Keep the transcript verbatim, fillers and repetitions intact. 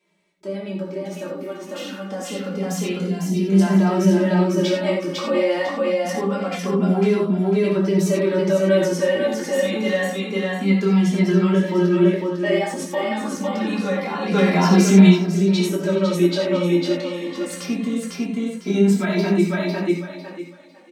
Potem in potem se dokumentacija, potem se je zbral za žene, ko je zgodba pač pomogil, potem se je bilo to vrlo svetile. In je to mislim zelo lepo, zelo lepo. Jaz se spomnim, ko smo bili, ko smo bili čisto temno večerno, skriti, skriti. In smo enkrat, enkrat, enkrat.